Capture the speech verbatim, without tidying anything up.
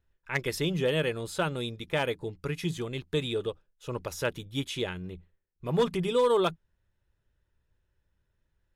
anche se in genere non sanno indicare con precisione il periodo, sono passati dieci anni, ma molti di loro la